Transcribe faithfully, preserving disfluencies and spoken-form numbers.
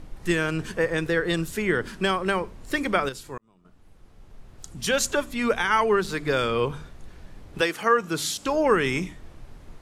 in and they're in fear. Now, now think about this for a moment. Just a few hours ago, they've heard the story